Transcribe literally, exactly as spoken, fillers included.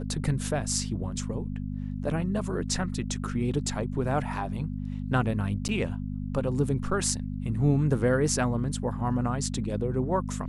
to confess," he once wrote, "that I never attempted to create a type without having, not an idea, but a living person, in whom the various elements were harmonized together to work from.